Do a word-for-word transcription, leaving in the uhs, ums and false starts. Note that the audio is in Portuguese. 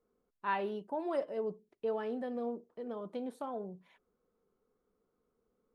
Aí, como eu, eu, eu ainda não, não, eu tenho só um.